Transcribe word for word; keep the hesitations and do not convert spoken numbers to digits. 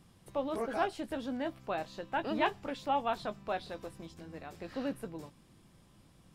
Павло Прокат. сказав, що це вже не вперше. Так? Угу. Як пройшла ваша перша космічна зарядка? Коли це було?